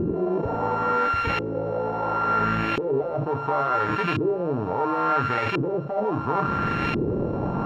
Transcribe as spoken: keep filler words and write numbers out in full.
Olá, pessoal, tudo bem? Olá, tudo bem?